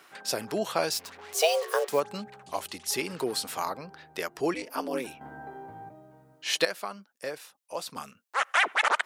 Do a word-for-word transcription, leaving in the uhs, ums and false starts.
Sein Buch heißt Zehn Antworten auf die zehn großen Fragen der Polyamorie. Stefan F. Osman.